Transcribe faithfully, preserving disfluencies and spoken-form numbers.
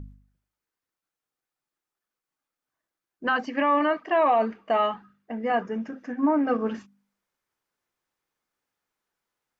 No, ci provo un'altra volta e viaggio in tutto il mondo pur